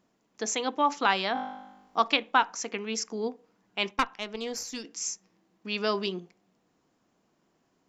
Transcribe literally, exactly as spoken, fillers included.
the Singapore Flyer, Orchid Park Secondary School, and Park Avenue Suites River Wing.